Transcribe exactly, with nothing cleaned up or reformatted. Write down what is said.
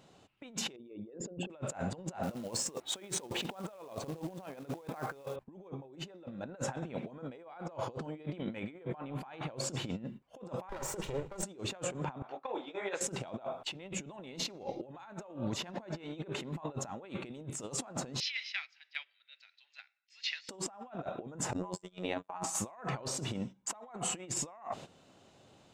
并且也延伸出了展中展的模式。所以首批关照了老城头工厂园的各位大哥，如果某一些冷门的产品我们没有按照合同约定每个月帮您发一条视频，或者发了视频但是有效询盘不够一个月四条的，请您主动联系我，我们按照五千块钱一个平方的展位给您折算成线下参加我们的展中展。之前收三万的，我们承诺是一年发十二条视频，三万除以十二。